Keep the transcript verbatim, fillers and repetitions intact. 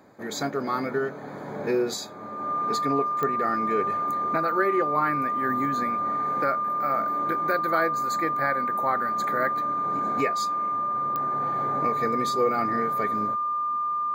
Your center monitor is is going to look pretty darn good. Now that radial line that you're using, the, uh, that divides the skid pad into quadrants, correct? Yes. Okay, let me slow down here if I can